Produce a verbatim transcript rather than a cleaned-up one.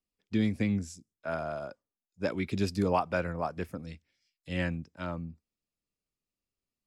doing things uh, that we could just do a lot better and a lot differently. And um,